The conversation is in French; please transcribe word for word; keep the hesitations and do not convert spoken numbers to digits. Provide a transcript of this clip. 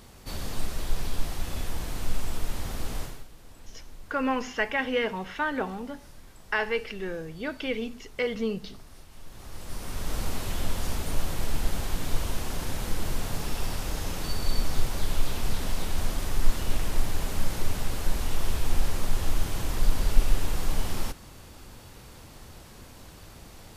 Commence sa carrière en Finlande avec le Jokerit Helsinki.